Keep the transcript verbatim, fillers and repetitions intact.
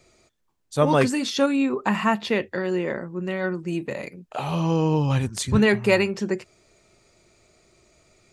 So I'm well, like, because they show you a hatchet earlier when they're leaving. Oh, I didn't see when that they're part. Getting to the.